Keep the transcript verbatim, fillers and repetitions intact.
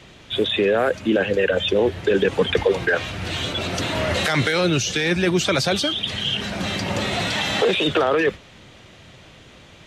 sociedad y la generación del deporte colombiano. Campeón, ¿usted le gusta la salsa? Pues sí, claro, yo